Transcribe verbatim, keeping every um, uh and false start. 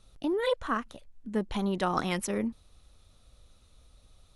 "In my pocket," the penny doll answered.